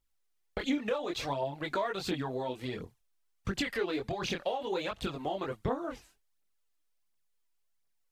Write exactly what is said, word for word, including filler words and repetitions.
But you know it's wrong regardless of your worldview, particularly abortion all the way up to the moment of birth.